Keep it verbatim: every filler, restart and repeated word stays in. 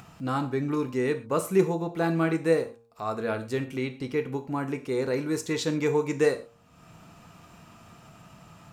ನಾನ್ ಬೆಂಗ್ಳೂರ್ಗೆ ಬಸ್ಲಿ ಹೋಗೋ ಪ್ಲಾನ್ ಮಾಡಿದ್ದೆ, ಆದ್ರೆ ಅರ್ಜೆಂಟ್ಲಿ ಟಿಕೆಟ್ ಬುಕ್ ಮಾಡ್ಲಿಕ್ಕೆ ರೈಲ್ವೆ ಸ್ಟೇಷನ್ಗೆ ಹೋಗಿದ್ದೆ.